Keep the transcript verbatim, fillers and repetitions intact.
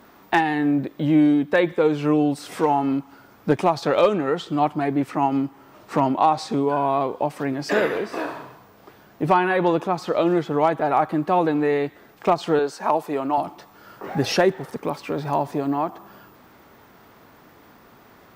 and you take those rules from the cluster owners, not maybe from, from us who are offering a service. If I enable the cluster owners to write that, I can tell them the cluster is healthy or not, the shape of the cluster is healthy or not.